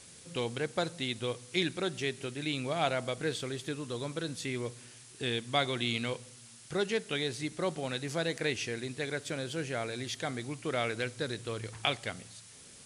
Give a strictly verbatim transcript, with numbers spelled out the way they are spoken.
ottobre è partito il progetto di lingua araba presso l'Istituto Comprensivo eh, Bagolino, progetto che si propone di fare crescere l'integrazione sociale e gli scambi culturali del territorio alcamese.